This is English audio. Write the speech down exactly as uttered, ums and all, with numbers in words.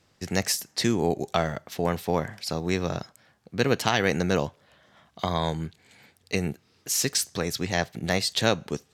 The next two are four and four, so we have a, a bit of a tie right in the middle. Um, in sixth place, we have Nice Chubb with